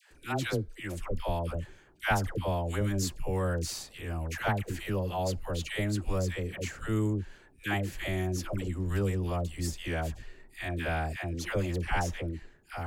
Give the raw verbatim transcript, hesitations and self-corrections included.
not just you know, football, but basketball, women's sports, you know, track and field, all sports. James was a, a true Knight fan, somebody who really loved U C F, and uh, and certainly his passing